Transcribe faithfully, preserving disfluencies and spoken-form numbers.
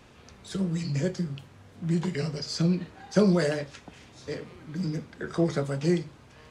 So we had to be together some somewhere uh, during the course of a day.